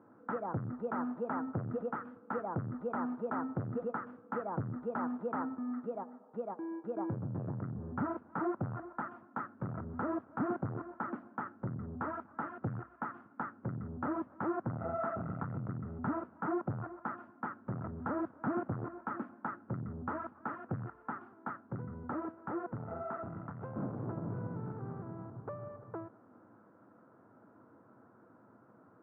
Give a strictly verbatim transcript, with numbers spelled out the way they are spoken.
Get up, get up, get up, get get get up, get up, get up, get get get up, get up, get up, get up, get up, get up.